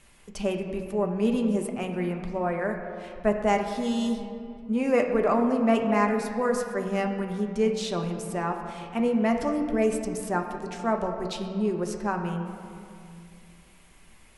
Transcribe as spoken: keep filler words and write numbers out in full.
before meeting his angry employer, but that he knew it would only make matters worse for him when he did show himself, and he mentally braced himself for the trouble which he knew was coming.